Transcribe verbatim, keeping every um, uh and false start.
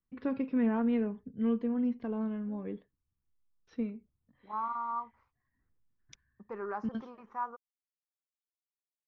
TikTok es que me da miedo. No lo tengo ni instalado en el móvil. Sí. Wow. Pero lo has No, utilizado